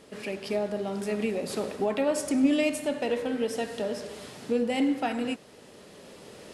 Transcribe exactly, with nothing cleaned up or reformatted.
the trachea, the lungs, everywhere. So whatever stimulates the peripheral receptors will then finally